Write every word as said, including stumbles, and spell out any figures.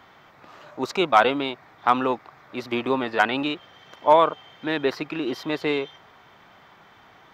उसके बारे में हम लोग इस वीडियो में जानेंगे। और मैं बेसिकली इसमें से